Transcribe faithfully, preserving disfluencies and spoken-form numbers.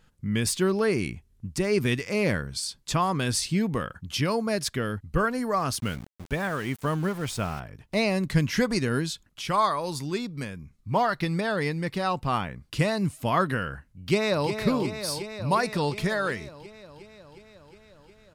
Mister Lee, David Ayers, Thomas Huber, Joe Metzger, Bernie Rossman, Barry from Riverside, and contributors Charles Liebman, Mark and Marion McAlpine, Ken Farger, Gail Coombs, Michael Carey,